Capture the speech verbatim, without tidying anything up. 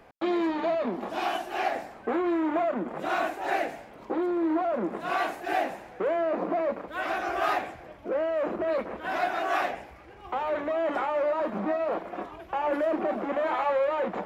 Our men, our rights, our men can deny our rights.